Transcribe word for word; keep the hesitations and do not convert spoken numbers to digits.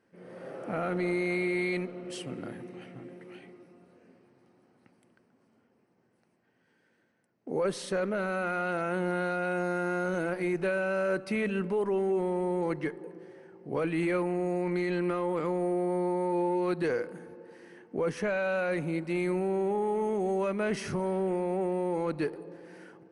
آمين. بسم الله الرحمن الرحيم. والسماء ذات البروج واليوم الموعود وشاهد ومشهود